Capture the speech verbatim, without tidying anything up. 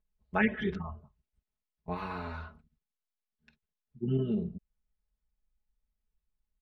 마이클이다. 와, 너무,